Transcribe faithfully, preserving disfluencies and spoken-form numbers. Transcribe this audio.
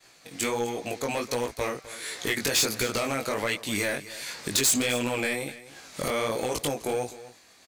जो मुकम्मल तौर पर एक दहशतगर्दाना कार्रवाई की है, जिसमें उन्होंने औरतों को